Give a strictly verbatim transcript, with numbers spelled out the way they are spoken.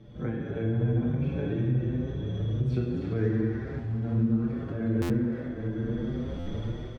Right there, okay. It's just wait.